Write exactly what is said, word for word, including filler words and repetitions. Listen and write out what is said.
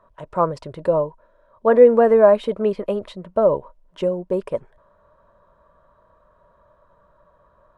I promised him to go, wondering whether I should meet an ancient beau, Joe Bacon.